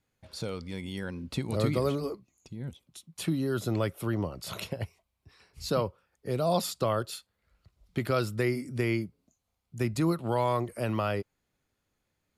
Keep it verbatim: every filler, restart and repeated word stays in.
So a year and two, well, two, years. two years. Two years and like three months. Okay. So it all starts because they they they do it wrong, and my